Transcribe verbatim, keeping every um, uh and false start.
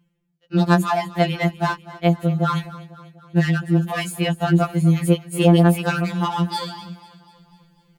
Mukaan ajattelin, että et tota, mä en ole pois sieltä, siihen ihan sikaan rahaa.